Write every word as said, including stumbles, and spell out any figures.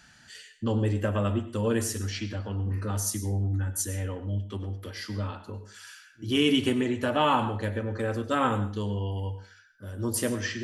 non meritava la vittoria e se n'è uscita con un classico uno a zero molto molto asciugato. Ieri che meritavamo, che abbiamo creato tanto, eh, non siamo riusciti